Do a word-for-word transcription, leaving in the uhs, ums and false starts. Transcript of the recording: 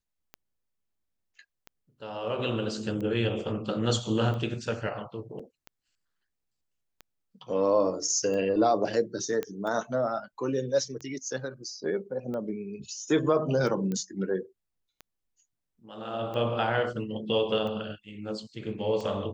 انت راجل من اسكندرية، فانت الناس كلها بتيجي تسافر عندكم. اه بس آه، لا بحب اسافر. ما احنا كل الناس ما تيجي تسافر في الصيف، احنا بن... في الصيف بقى بنهرب من اسكندريه. ما انا ببقى عارف الموضوع ده، يعني الناس بتيجي تبوظ عندكم